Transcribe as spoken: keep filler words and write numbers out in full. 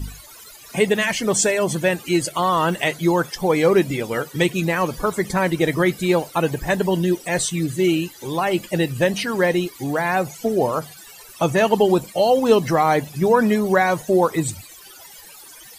Hey, the national sales event is on at your Toyota dealer, making now the perfect time to get a great deal on a dependable new S U V like an adventure-ready RAV four. Available with all-wheel drive, your new RAV four is